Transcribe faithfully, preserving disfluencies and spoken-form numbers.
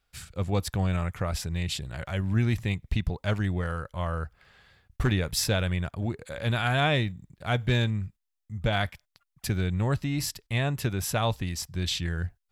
of what's going on across the nation. I, I really think people everywhere are pretty upset. I mean, we, and I, I've been back to the Northeast and to the Southeast this year.